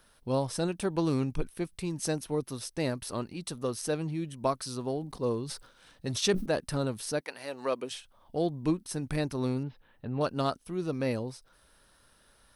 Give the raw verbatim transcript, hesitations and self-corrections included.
Well, Senator Balloon put fifteen cents worth of stamps on each of those seven huge boxes of old clothes and shipped that ton of second-hand rubbish, old boots and pantaloons and whatnot through the mails.